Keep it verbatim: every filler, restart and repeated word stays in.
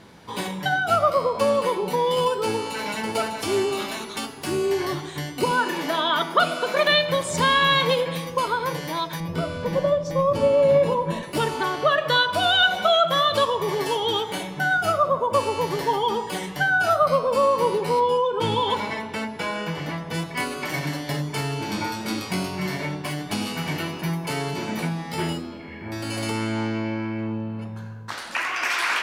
Guarda quanto credendo sei, guarda quanto bel suo vivo, guarda, guarda quanto t'adoro, t'adoro.